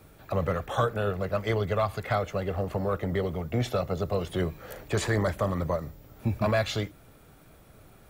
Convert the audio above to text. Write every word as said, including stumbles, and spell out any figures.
I'm a better partner. Like, I'm able to get off the couch when I get home from work and be able to go do stuff as opposed to just hitting my thumb on the button. I'm actually